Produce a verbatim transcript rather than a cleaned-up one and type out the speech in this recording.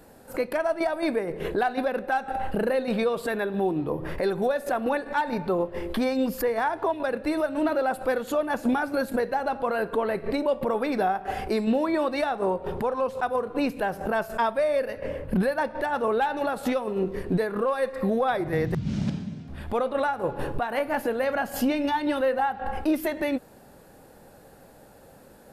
que cada día vive la libertad religiosa en el mundo. El juez Samuel Alito, quien se ha convertido en una de las personas más respetadas por el colectivo Provida y muy odiado por los abortistas tras haber redactado la anulación de Roe Wade. Por otro lado, pareja celebra cien años de edad y setenta